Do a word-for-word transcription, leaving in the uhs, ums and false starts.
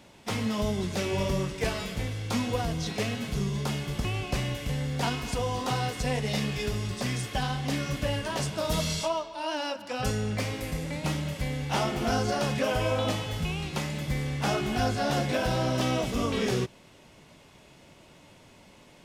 He knows the world can do what you can do, and so I'm telling you, this time you better stop. Oh, I've got another girl, another girl who will